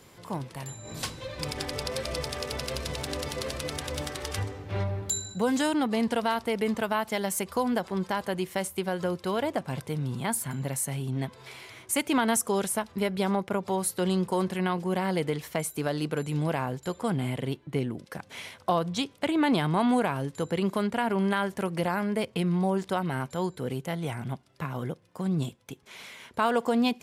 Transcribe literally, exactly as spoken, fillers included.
contano. Buongiorno, bentrovate e bentrovati alla seconda puntata di Festival d'autore da parte mia, Sandra Sahin. Settimana scorsa vi abbiamo proposto l'incontro inaugurale del Festival Libro di Muralto con Henry De Luca. Oggi rimaniamo a Muralto per incontrare un altro grande e molto amato autore italiano, Paolo Cognetti. Paolo Cognetti